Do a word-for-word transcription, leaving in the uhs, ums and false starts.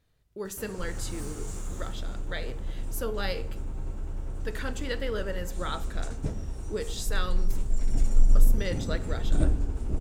were similar to Russia, right? So, like, the country that they live in is Ravka, which sounds a smidge like Russia.